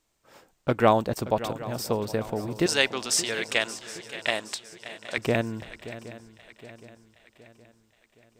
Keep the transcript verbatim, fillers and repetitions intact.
a ground at the bottom. Yeah, so therefore we disable this here again and again.